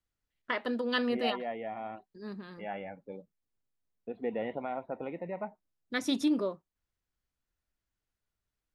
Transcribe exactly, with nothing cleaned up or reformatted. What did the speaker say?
Kayak pentungan gitu Iya, ya. iya, iya. Mhm. Iya, iya, betul. Terus bedanya sama satu lagi tadi apa? Nasi jinggo.